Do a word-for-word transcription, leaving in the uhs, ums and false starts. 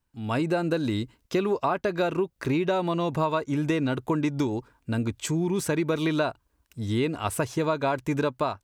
ಮೈದಾನ್ದಲ್ಲಿ ಕೆಲ್ವು ಆಟಗಾರ್ರು ಕ್ರೀಡಾ ಮನೋಭಾವ ಇಲ್ದೇ ನಡ್ಕೊಂಡಿದ್ದು ನಂಗ್ ಚೂರೂ ಸರಿಬರ್ಲಿಲ್ಲ, ಏನ್ ಅಸಹ್ಯವಾಗ್ ಆಡ್ತಿದ್ರಪ.